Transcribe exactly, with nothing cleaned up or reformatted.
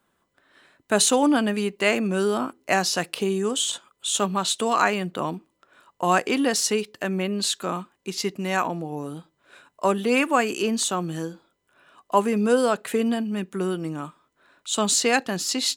Personerne, vi i dag møder, er Zacchaeus, som har stor ejendom og er ille set af mennesker i sit nærområde og lever i ensomhed. Og vi møder kvinden med blødninger, som ser den sidste